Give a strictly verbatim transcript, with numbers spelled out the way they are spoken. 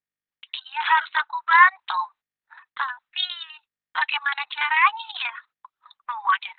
Iya, harus aku bantu. Tapi bagaimana caranya ya? Oh, ada